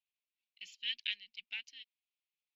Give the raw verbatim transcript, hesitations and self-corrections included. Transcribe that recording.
Es wird eine Debatte